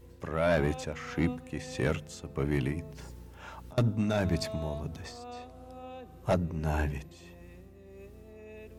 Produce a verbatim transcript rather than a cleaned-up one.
править ошибки сердце повелит. Одна ведь молодость, одна ведь